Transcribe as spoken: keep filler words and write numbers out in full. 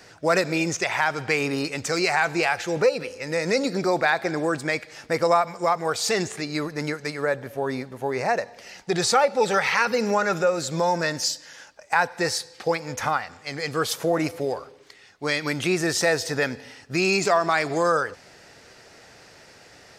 what it means to have a baby until you have the actual baby. And then, and then you can go back and the words make, make a lot, lot more sense that you, than you, that you read before you, before you had it. The disciples are having one of those moments at this point in time, in, in verse forty-four, when, when Jesus says to them, "These are my words."